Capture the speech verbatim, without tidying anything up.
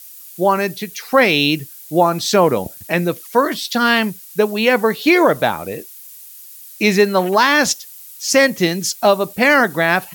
wanted to trade Juan Soto. And the first time that we ever hear about it is in the last sentence of a paragraph